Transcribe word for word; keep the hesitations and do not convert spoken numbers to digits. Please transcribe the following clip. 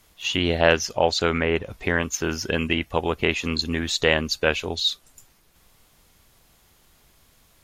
She has also made appearances in the publication's newsstand specials.